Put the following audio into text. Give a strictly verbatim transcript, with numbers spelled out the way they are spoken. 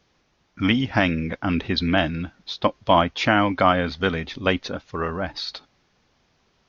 Li Heng and his men stop by Chao Gai's village later for a rest.